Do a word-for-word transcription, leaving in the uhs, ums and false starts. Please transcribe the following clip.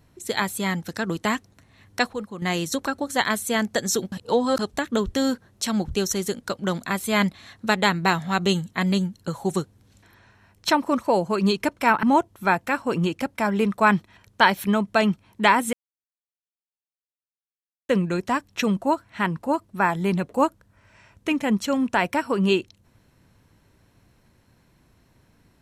giữa a sê an và các đối tác. Các khuôn khổ này giúp các quốc gia a sê an tận dụng ô hợp hợp tác đầu tư trong mục tiêu xây dựng cộng đồng a sê an và đảm bảo hòa bình, an ninh ở khu vực. Trong khuôn khổ hội nghị cấp cao a mốt và các hội nghị cấp cao liên quan, tại Phnom Penh đã diễn từng đối tác Trung Quốc, Hàn Quốc và Liên Hợp Quốc. Tinh thần chung tại các hội nghị